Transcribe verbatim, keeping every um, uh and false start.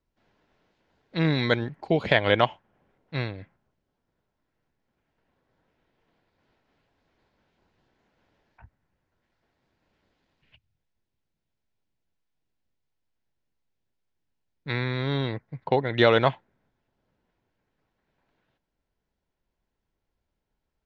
อืมเป็นคู่แข่งเลยเนาะอืมอืมโค้กอย่างเดียวเลยเนาะ